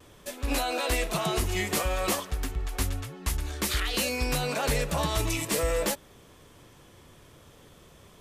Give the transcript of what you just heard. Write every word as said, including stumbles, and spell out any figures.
Nangali punky girl. Hi, nangali punky girl.